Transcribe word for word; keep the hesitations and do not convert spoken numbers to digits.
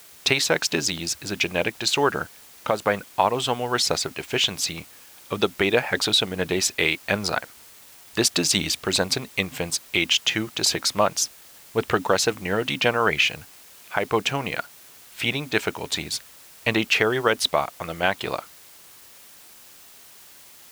Tay-Sachs disease is a genetic disorder caused by an autosomal recessive deficiency of the beta-hexosaminidase A enzyme. This disease presents in infants aged two to six months with progressive neurodegeneration, hypotonia, feeding difficulties, and a cherry red spot on the macula.